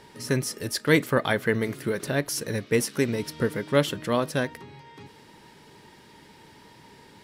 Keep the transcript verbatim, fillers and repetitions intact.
since it's great for iframing through attacks and it basically makes Perfect Rush a draw attack.